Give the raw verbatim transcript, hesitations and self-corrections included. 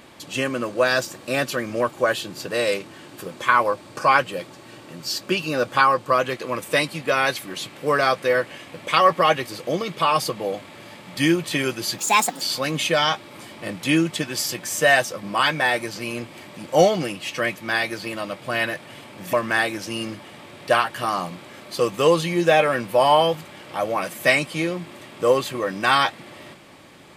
Jim in the West, answering more questions today for the Power Project. And speaking of the Power Project, I want to thank you guys for your support out there. The Power Project is only possible due to the success of the Slingshot and due to the success of my magazine, the only strength magazine on the planet, var magazine dot com. So those of you that are involved, I want to thank you. Those who are not,